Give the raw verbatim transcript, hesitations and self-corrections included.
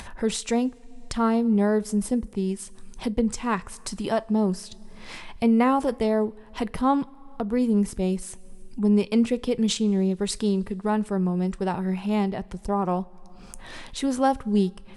Her strength, time, nerves, and sympathies had been taxed to the utmost, and now that there had come a breathing space, when the intricate machinery of her scheme could run for a moment without her hand at the throttle, she was left weak